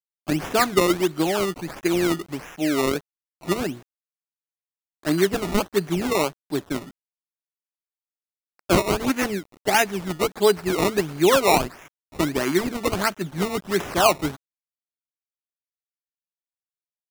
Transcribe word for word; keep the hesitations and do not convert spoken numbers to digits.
And someday you're going to stand before him. And you're going to have to deal with him. Or even, guys, as you get towards the end of your life someday, you're even going to have to deal with yourself as